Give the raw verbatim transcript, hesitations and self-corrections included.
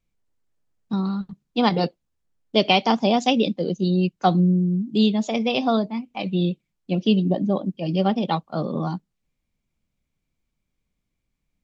Ờ, nhưng mà được được cái tao thấy là sách điện tử thì cầm đi nó sẽ dễ hơn đấy, tại vì nhiều khi mình bận rộn kiểu như có thể đọc ở